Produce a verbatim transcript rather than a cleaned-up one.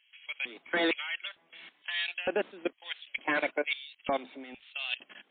for the trailing idler. And uh, this is, of course, mechanically done from inside.